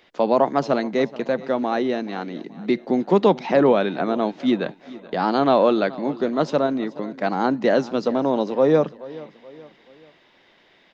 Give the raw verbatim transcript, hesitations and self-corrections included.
فبروح مثلا جايب كتاب كده معين، يعني بيكون كتب حلوة للأمانة ومفيدة. يعني أنا أقول لك، ممكن مثلا يكون كان عندي أزمة زمان وأنا صغير،